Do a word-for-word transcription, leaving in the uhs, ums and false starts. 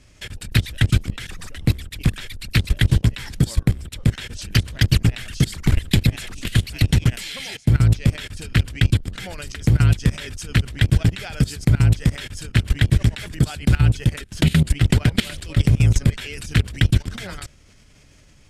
Everybody nod your head to the beat. Throw your hands in the air to the beat. Come on.